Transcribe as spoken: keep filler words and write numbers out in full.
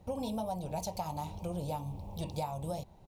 พรุ่งนี้มาวันหยุดราชการนะรู้หรือยังหยุดยาวด้วย